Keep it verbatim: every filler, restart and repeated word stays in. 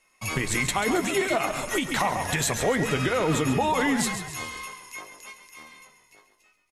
Busy time of year! We can't disappoint the girls and boys!